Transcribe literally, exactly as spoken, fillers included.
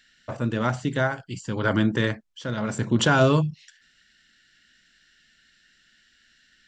bastante básica y seguramente ya la habrás escuchado.